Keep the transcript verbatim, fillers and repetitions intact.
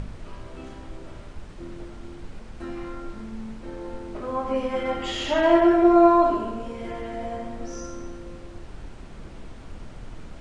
Powietrzem moim jest